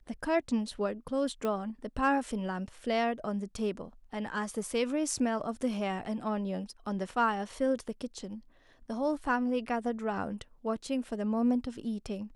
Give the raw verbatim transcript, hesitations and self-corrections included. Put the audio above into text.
The curtains were close drawn, the paraffin lamp flared on the table, and as the savory smell of the hare and onions on the fire filled the kitchen, the whole family gathered round, watching for the moment of eating.